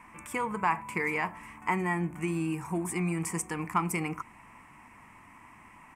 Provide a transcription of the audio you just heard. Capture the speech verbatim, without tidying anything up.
kill the bacteria, and then the host immune system comes in and